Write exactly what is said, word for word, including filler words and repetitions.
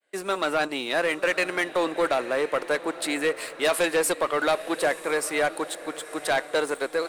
इसमें मजा नहीं है यार, एंटरटेनमेंट तो उनको डालना ही पड़ता है कुछ चीजें, या फिर जैसे पकड़ लो आप कुछ एक्ट्रेस या कुछ कुछ कुछ एक्टर्स रहते हैं